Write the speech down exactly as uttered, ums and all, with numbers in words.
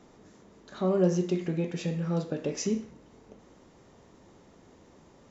How Long Does IT Take to get to Shenton House By Taxi